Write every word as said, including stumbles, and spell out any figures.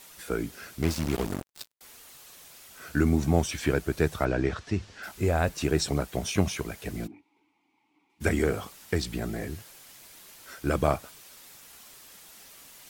feuilles, mais il y renonce. Le mouvement suffirait peut-être à l'alerter et à attirer son attention sur la camionnette. D'ailleurs, est-ce bien elle? Là-bas,